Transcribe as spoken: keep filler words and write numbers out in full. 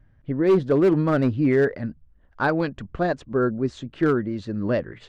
He raised a little money here, and I went to Plattsburgh with securities and letters.